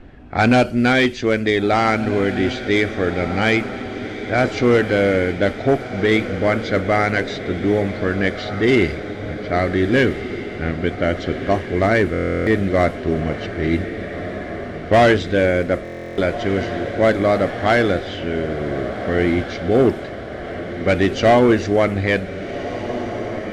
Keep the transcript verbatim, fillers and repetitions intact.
And at nights when they land where they stay for the night, that's where the, the cook bake bunch of bannocks to do them for next day. That's how they live. Uh, but that's a tough life. Uh, didn't got too much paid. As far as the, the pilots, there was quite a lot of pilots uh, for each boat. But it's always one head